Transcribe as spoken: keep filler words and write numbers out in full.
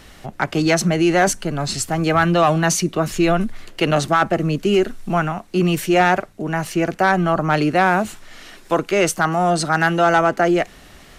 aquellas medidas que nos están llevando a una situación que nos va a permitir, bueno, iniciar una cierta normalidad, porque estamos ganando a la batalla